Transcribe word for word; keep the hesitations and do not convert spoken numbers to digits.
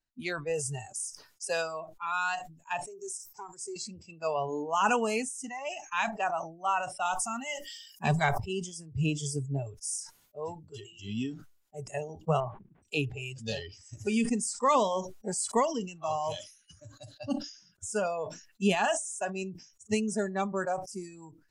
your business. So I, I think this conversation can go a lot of ways today. I've got a lot of thoughts on it. I've got pages and pages of notes. Oh, goody. Do you? I, I, well, a page. There. But, but you can scroll. There's scrolling involved. Okay. So, yes, I mean, things are numbered up to